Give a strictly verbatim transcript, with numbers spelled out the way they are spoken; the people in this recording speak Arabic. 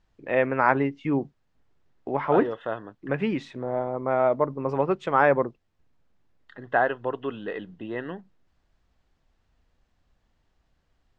آه، من على اليوتيوب، وحاولت. ايوه فاهمك. مفيش، ما ما برضو ما ظبطتش معايا برضو. انت عارف برضو ال- البيانو؟